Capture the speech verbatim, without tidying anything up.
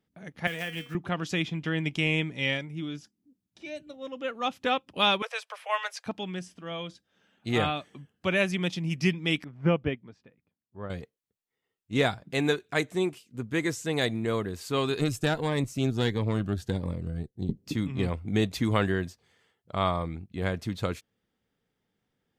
uh, kind of having a group conversation during the game, and he was getting a little bit roughed up uh, with his performance, a couple missed throws. Yeah. Uh, but as you mentioned, he didn't make the big mistake. Right. Yeah, and the I think the biggest thing I noticed, so the, his stat line seems like a Hornibrook stat line, right? Two, mm-hmm. you know, mid two hundreds. Um, you had two touchdowns.